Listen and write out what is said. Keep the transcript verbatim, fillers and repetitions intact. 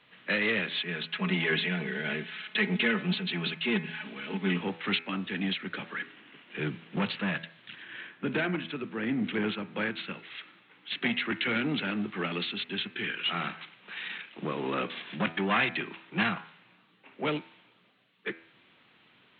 Uh, yes, yes, twenty years younger. I've taken care of him since he was a kid. Well, we'll hope for spontaneous recovery. Uh, what's that? The damage to the brain clears up by itself. Speech returns and the paralysis disappears. Ah. Well, uh, what do I do now? Well, uh,